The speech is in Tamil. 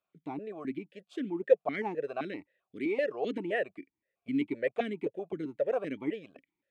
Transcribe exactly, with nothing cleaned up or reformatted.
தண்ணி ஒழுகி கிச்சன் முழுக்க பாழாகிறதுனால ஒரே ரோதனையா இருக்கு. இன்னைக்கு மெக்கானிக்க கூப்பிடுறத தவிர வேற வழி இல்ல.